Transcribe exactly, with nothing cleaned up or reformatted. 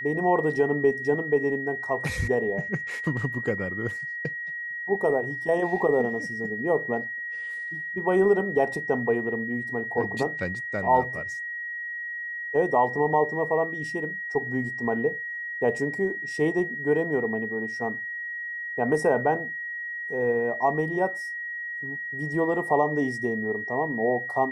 Benim orada canım be- canım bedenimden kalkıp gider ya. Bu bu kadar değil mi? Bu kadar. Hikaye bu kadar anasını satayım. Yok lan. İlk bir bayılırım. Gerçekten bayılırım büyük ihtimal Ha, korkudan. cidden cidden ne Alt, yaparsın? evet altıma maltıma falan bir işerim. Çok büyük ihtimalle. Ya çünkü şeyi de göremiyorum hani böyle şu an. Ya mesela ben e, ameliyat videoları falan da izleyemiyorum, tamam mı? O kan